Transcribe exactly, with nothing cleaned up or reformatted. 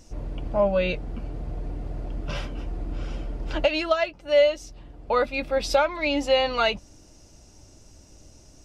I'll wait. If you liked this, or if you for some reason like